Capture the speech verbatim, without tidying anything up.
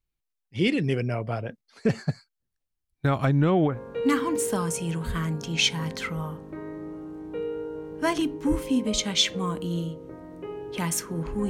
He didn't even know about it. Now I know. نهان سازی رو خندیشت را، ولی بوفی به چشمایی که از هوهوی